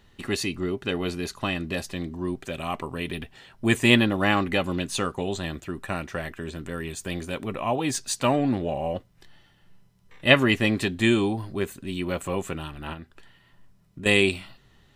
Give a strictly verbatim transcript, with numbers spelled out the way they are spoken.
secrecy group. There was this clandestine group that operated within and around government circles and through contractors and various things that would always stonewall everything to do with the U F O phenomenon. They